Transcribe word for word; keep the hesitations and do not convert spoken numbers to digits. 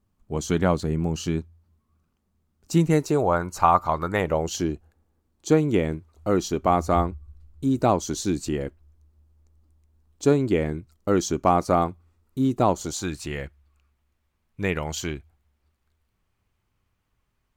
我是廖哲一牧师。今天经文查考的内容是箴言二十八章一到十四节。箴言二十八章一到十四节，内容是：